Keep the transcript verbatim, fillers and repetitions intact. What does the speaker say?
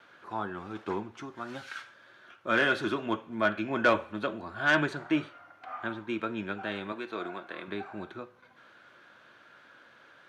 Coi nó hơi tối một chút bác nhé. Ở đây là sử dụng một màn kính nguồn đồng, nó rộng khoảng hai mươi xăng ti mét. hai mươi xăng ti mét bác nhìn găng tay bác biết rồi đúng không ạ? Tại em đây không có thước.